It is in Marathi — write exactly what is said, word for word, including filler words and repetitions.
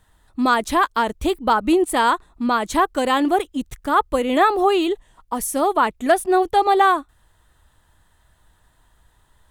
माझ्या आर्थिक बाबींचा माझ्या करांवर इतका परिणाम होईल असं वाटलंच नव्हतं मला.